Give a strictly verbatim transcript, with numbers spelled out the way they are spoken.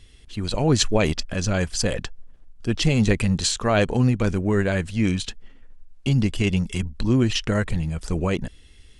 He was always white, as I've said. The change I can describe only by the word I've used, indicating a bluish darkening of the whiteness.